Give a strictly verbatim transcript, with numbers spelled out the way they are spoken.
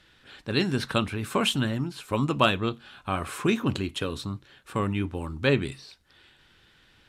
that in this country first names from the Bible are frequently chosen for newborn babies.